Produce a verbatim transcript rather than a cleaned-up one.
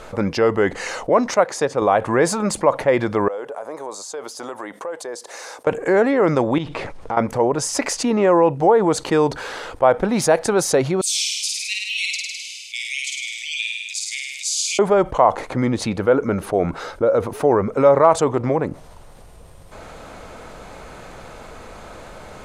In Joburg, one truck set alight, residents blockaded the road. I think it was a service delivery protest. But earlier in the week, I'm told, a sixteen-year-old boy was killed by police. Activists say he was Ovo Park Community Development Forum. Forum. Lerato, good morning.